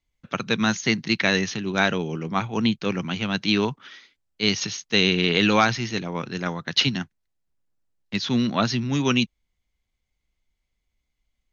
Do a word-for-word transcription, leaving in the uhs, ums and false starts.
La parte más céntrica de ese lugar, o lo más bonito, lo más llamativo, es este el oasis de la, Hua- de la Huacachina. Es un oasis muy bonito.